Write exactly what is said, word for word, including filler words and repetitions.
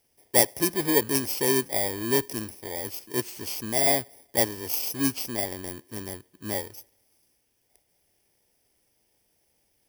that people who are being saved are looking for. It's, it's the smell that is a sweet smell in their, in their nose.